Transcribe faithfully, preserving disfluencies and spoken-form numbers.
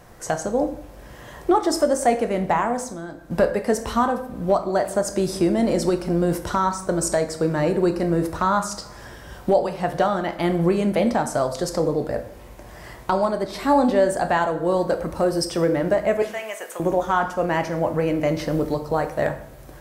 accessible. Not just for the sake of embarrassment, but because part of what lets us be human is we can move past the mistakes we made, we can move past what we have done and reinvent ourselves just a little bit. And one of the challenges about a world that proposes to remember everything is it's a little hard to imagine what reinvention would look like there.